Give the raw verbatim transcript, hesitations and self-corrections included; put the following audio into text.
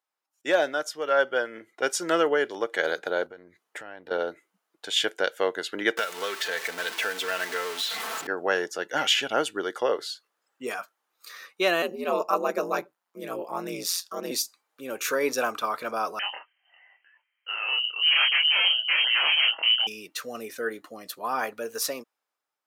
Yeah, and that's what I've been, that's another way to look at it that I've been trying to to shift that focus. When you get that low tick and then it turns around and goes your way, it's like, oh shit, I was really close. Yeah. Yeah, and you know, I like, I like, you know, on these, on these, you know, trades that I'm talking about, like twenty, thirty points wide, but at the same